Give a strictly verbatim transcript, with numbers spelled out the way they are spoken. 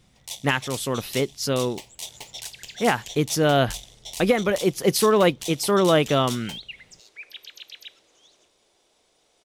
natural sort of fit. So, yeah, it's, uh, again, but it's, it's sort of like, it's sort of like, um,